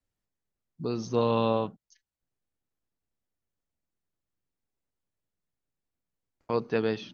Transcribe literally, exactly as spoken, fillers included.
بالظبط. حط يا باشا.